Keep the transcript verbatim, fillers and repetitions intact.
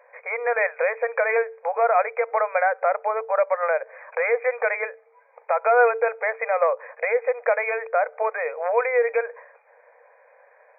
இந்நிலையில் ரேஷன் கடையில் புகார் அளிக்கப்படும் என தற்போது கூறப்பட்டுள்ளனர். ரேஷன் கடையில் தகவல் பேசினாலோ ரேஷன் கடையில் தற்போது ஊழியர்கள்